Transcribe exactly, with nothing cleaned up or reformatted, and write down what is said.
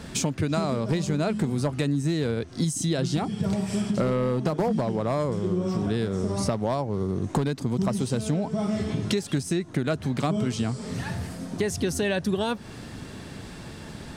championnat euh, régional que vous organisez euh, ici à Gien. Euh, d'abord, bah, voilà, euh, je voulais euh, savoir, euh, connaître votre association. Qu'est-ce que c'est que l'Atout Grimpe Gien ? Qu'est-ce que c'est l'Atout Grimpe ?